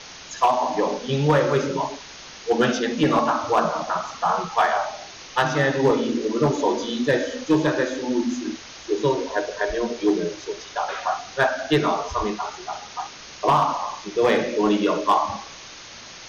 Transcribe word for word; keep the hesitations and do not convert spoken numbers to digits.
超好用，因为为什么？我们以前电脑打惯啊，打字打很快啊，那、啊、现在如果以我们用手机在，就算在输入字，有时候还还没有比我们手机打得快，在电脑上面打字打得快，好不好？请各位多利用哈。